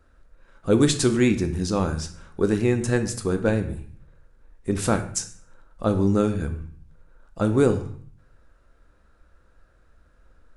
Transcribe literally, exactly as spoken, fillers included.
I wish to read in his eyes whether he intends to obey me. In fact, I will know him. I will.